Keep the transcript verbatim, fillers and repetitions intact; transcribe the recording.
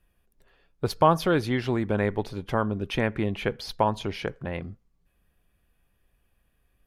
The sponsor has usually been able to determine the championship's sponsorship name.